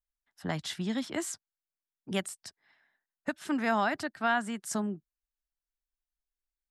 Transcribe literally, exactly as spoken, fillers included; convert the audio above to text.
vielleicht schwierig ist. Jetzt hüpfen wir heute quasi zum